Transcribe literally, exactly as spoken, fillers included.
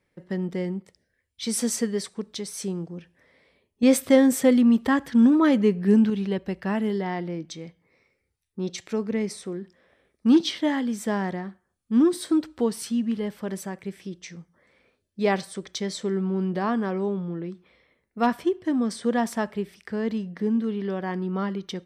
independent și să se descurce singur. Este însă limitat numai de gândurile pe care le alege. Nici progresul, nici realizarea nu sunt posibile fără sacrificiu, iar succesul mundan al omului va fi pe măsura sacrificării gândurilor animalice